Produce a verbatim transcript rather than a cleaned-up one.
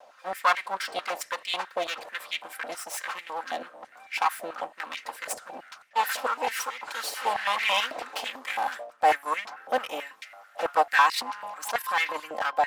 Im Vordergrund steht jetzt bei den Projekten auf jeden Fall dieses Erinnerungen schaffen und Momente festhalten. Jetzt habe ich Fotos von meinen Enkelkindern bei Wull und Er. Reportagen aus der Freiwilligenarbeit.